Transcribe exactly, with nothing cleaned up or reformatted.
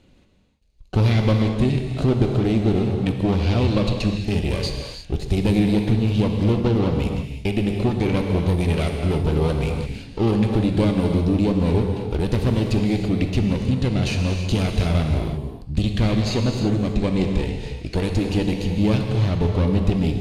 Kũhamba mĩtĩ kũndũ kũrĩ igũrũ nĩkuo high latitude areas gũteithagĩrĩria kũnyihia global warming, ĩndĩ nĩ kuongerera kuongagĩrĩra global warming. Ũũ nĩ kũringana na ũthuthuria mwerũ ũrĩa ũtabanĩtio nĩ gĩkundi kĩmwe international kĩa ataaramu. Thirikari cia mabũrũri matiganĩte ikoretwo ikĩendekithia kũhandwo kwa mĩtĩ mĩingĩ